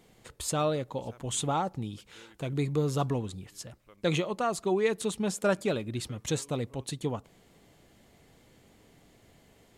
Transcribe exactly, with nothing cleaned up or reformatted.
psal jako o posvátných, tak bych byl za blouznivce. Takže otázkou je, co jsme ztratili, když jsme přestali pociťovat